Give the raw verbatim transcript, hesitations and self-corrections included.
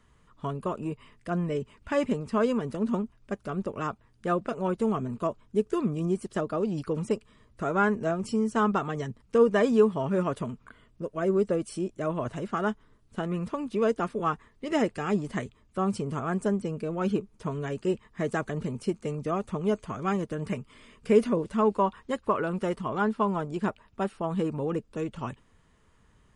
韓國瑜近嚟批評蔡英文總統不敢獨立，又不愛中華民國，亦都唔願意接受九二共識。台灣兩千三百萬人到底要何去何從？陸委會對此有何睇法呢？陳明通主委答覆話：呢啲係假議題，當前台灣真正嘅威脅同危機係習近平設定咗統一台灣嘅進程，企圖透過一國兩制台灣方案以及不放棄武力對台。